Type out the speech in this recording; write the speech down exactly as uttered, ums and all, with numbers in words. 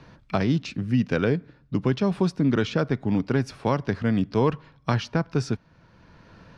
Aici, vitele, după ce au fost îngrășate cu nutreț foarte hrănitor, așteaptă să